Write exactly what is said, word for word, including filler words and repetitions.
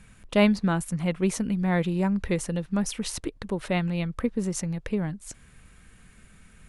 James Marston had recently married a young person of most respectable family and prepossessing appearance.